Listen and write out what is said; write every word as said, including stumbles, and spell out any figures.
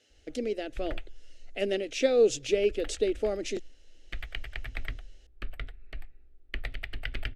Give me that phone. And then it shows Jake at State Farm, and she's